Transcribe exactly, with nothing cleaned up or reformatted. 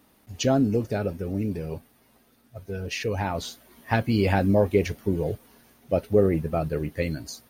John looked out of the window of the show house, happy he had mortgage approval, but worried about the repayments.